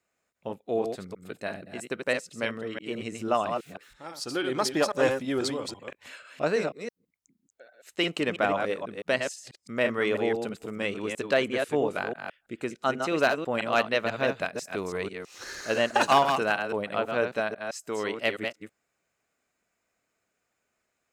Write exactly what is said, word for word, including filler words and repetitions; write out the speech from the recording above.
of Autumn for Dan is the best memory in his life. Absolutely. It must be up there for you as well. I think, thinking about it, the best memory of Autumn for me was the day before that, because until that point I'd never heard that story. And then after that point I've heard that story every